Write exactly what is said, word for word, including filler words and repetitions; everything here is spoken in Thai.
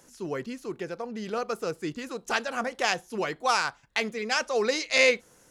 สวยที่สุดแกจะต้องดีเลิศประเสริฐสีที่สุดฉันจะทำให้แกสวยกว่าแองเจลิน่าโจลี่เอง